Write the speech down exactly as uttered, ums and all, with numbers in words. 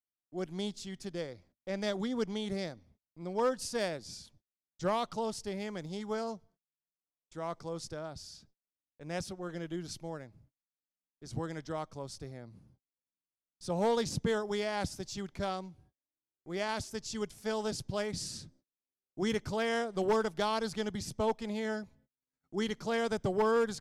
would meet you today, and that we would meet him. And the word says, draw close to him and he will draw close to us. And that's what we're going to do this morning, is we're going to draw close to him. So Holy Spirit, we ask that you would come. We ask that you would fill this place. We declare the word of God is going to be spoken here. We declare that the word is